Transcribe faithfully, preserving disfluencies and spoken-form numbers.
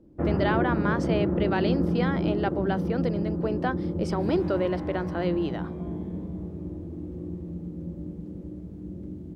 Tendrá ahora más eh, prevalencia en la población teniendo en cuenta ese aumento de la esperanza de vida.